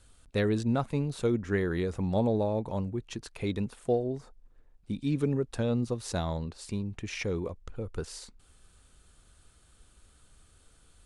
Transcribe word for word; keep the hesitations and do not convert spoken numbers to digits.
There is nothing so dreary as a monologue on which its cadence falls. The even returns of sound seem to show a purpose.